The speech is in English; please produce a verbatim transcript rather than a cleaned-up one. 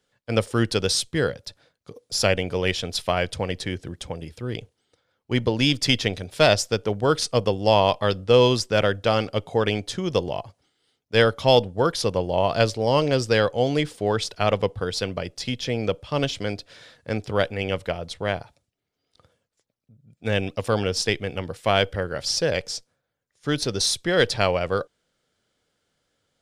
and the fruits of the Spirit, citing Galatians five twenty-two through twenty-three. We believe, teach, and confess that the works of the law are those that are done according to the law. They are called works of the law as long as they are only forced out of a person by teaching the punishment and threatening of God's wrath. Then affirmative statement number five, paragraph six, fruits of the Spirit, however,